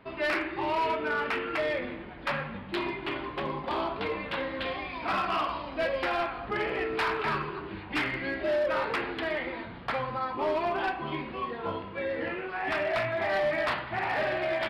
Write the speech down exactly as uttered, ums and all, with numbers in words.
All night today, just to keep you from walking away. Come on, let your friends even if I can stand, 'cause I'm gonna keep you away.